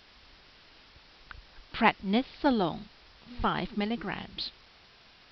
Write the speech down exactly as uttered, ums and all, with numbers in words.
Prednisolone five milligrams.